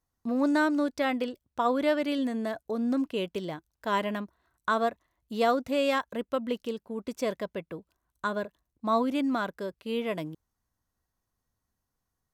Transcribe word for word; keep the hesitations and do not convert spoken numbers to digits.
മൂന്നാം നൂറ്റാണ്ടിൽ പൗരവരിൽ നിന്ന് ഒന്നും കേട്ടില്ല, കാരണം അവർ യൗധേയ റിപ്പബ്ലിക്കിൽ കൂട്ടിച്ചേർക്കപ്പെട്ടു, അവർ മൗര്യന്മാർക്ക് കീഴടങ്ങി.